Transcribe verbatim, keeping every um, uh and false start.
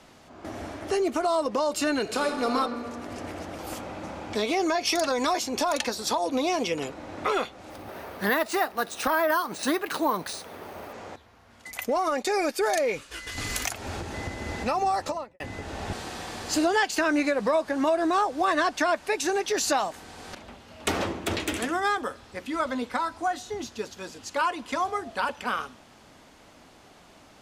Then you put all the bolts in and tighten them up. And again, make sure they're nice and tight because it's holding the engine in. And that's it. Let's try it out and see if it clunks. One, two, three. No more clunking. So the next time you get a broken motor mount, why not try fixing it yourself? And remember, if you have any car questions, just visit Scotty Kilmer dot com.